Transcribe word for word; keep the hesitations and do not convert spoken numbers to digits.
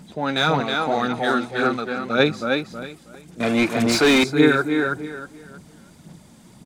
point out on the corn here down at the base, and you can see here